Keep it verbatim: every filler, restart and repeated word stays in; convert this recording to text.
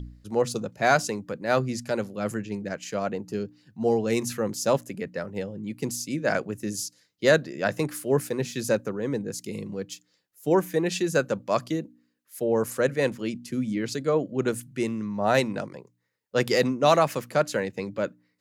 more so the passing, but now he's kind of leveraging that shot into more lanes for himself to get downhill. And you can see that with his, he had, I think, four finishes at the rim in this game, which four finishes at the bucket for Fred VanVleet two years ago would have been mind numbing. Like, and not off of cuts or anything, but